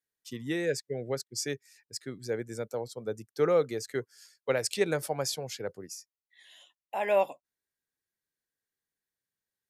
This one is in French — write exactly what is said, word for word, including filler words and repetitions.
qui est lié? Est-ce qu'on voit ce que c'est? Est-ce que vous avez des interventions d'addictologues? Est-ce que voilà, est-ce qu'il y a de l'information chez la police? Alors